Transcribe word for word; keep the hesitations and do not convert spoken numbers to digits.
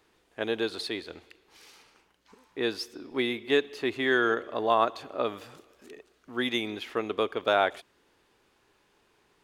and it is a season, is we get to hear a lot of readings from the book of Acts.